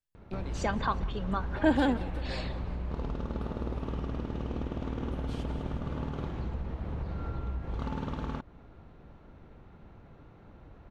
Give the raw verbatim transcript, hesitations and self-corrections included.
想躺平嘛。对对对对。